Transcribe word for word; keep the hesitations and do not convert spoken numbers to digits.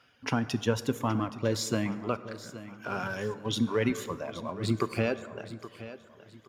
trying to justify my place, saying, look, I wasn't ready for that, or I wasn't prepared for that.